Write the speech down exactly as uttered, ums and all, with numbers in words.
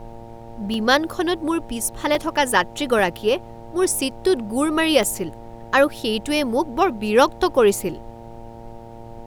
বিমানখনত মোৰ পিছফালে থকা যাত্ৰীগৰাকীয়ে মোৰ ছীটটোত গোৰ মাৰি আছিল আৰু সেইটোৱে মোক বৰ বিৰক্ত কৰিছিল।